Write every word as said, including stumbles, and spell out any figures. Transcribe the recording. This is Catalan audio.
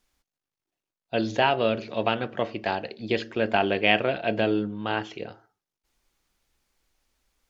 Els àvars ho van aprofitar i esclatà la guerra a Dalmàcia.